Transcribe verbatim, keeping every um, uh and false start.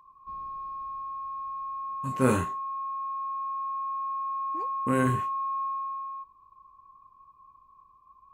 What the? Where?